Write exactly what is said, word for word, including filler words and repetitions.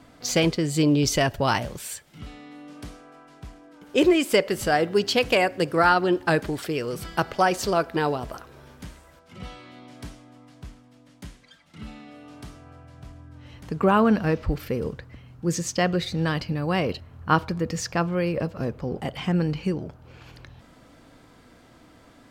centres in New South Wales. In this episode, we check out the Grawin Opal Fields, a place like no other. The Grawin Opal Field was established in nineteen oh eight after the discovery of opal at Hammond Hill.